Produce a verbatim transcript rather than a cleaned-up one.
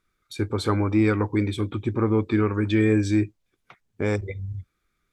se possiamo dirlo, quindi sono tutti prodotti norvegesi. eh,